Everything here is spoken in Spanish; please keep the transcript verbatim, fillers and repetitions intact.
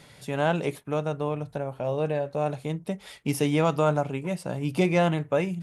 Nacional explota a todos los trabajadores, a toda la gente y se lleva todas las riquezas. ¿Y qué queda en el país?